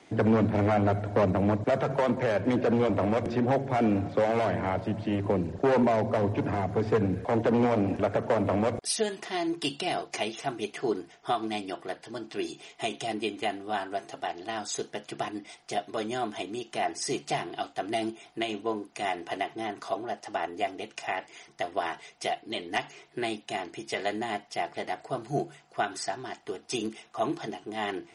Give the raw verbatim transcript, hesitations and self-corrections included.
จำนวนพนักงานรัฐกรทั้งหมดรัฐกรแพทย์มีจำนวนทั้งหมด สิบหกพันสองร้อยห้าสิบสี่ คนรวมเอา เก้าจุดห้าเปอร์เซ็นต์ ของจำนวนรัฐกรทั้งหมดส่วนท่านกิแก้วไขคำเหตุทุนรองนายกรัฐมนตรีให้การยืนยันว่ารัฐบาลลาวสุดปัจจุบันจะบ่ยอมให้มีการซื้อจ้างเอาตำแหน่งในวงการพนักงานของรัฐบาลอย่างเด็ดขาดแต่ว่าจะเน้นหนักในการพิจารณาจากระดับความรู้ความสามารถตัวจริงของพนักงาน